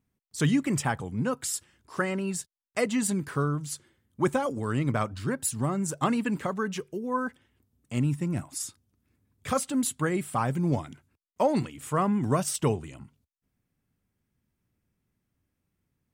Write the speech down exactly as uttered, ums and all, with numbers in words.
so you can tackle nooks, crannies, edges, and curves without worrying about drips, runs, uneven coverage, or anything else. Custom Spray five in one. Only from Rust-Oleum.